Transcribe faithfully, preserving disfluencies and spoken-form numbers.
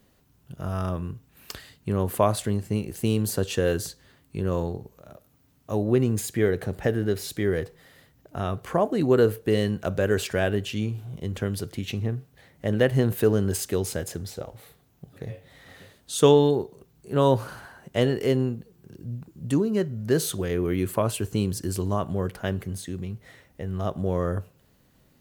Um, you know, fostering th- themes such as, you know, a winning spirit, a competitive spirit, uh, probably would have been a better strategy in terms of teaching him, and let him fill in the skill sets himself. Okay. okay. So, you know, and in doing it this way, where you foster themes, is a lot more time consuming and a lot more